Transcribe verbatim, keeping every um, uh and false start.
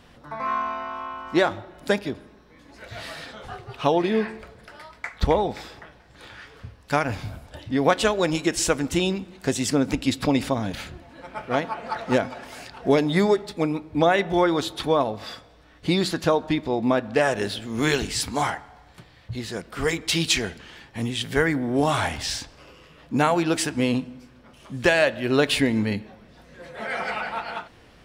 Yeah, thank you. How old are you? twelve. Got it. You watch out when he gets seventeen, because he's going to think he's twenty-five, right? Yeah. When you were, when my boy was twelve, he used to tell people, my dad is really smart. He's a great teacher, and he's very wise. Now he looks at me, Dad, you're lecturing me.